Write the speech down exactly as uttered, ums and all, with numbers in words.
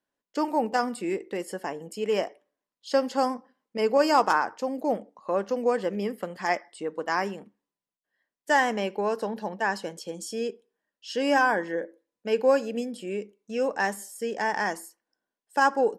中共当局对此反应激烈，声称美国要把中共和中国人民分开，绝不答应。在美国总统大选前夕，十月二日，美国移民局 U S C I S 发布